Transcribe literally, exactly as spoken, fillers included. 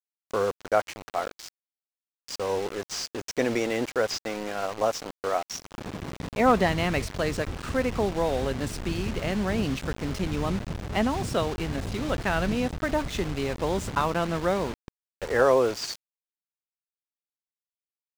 for production cars. So it's it's going to be an interesting uh, lesson for us. Aerodynamics plays a critical role in the speed and range for Continuum, and also in the fuel economy of production vehicles out on the road. The aero is